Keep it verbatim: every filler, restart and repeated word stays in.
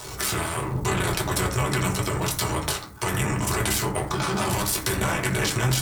Были атакуют ноги, потому что вот по ним вроде все ок. А вот спина и дашь меньше.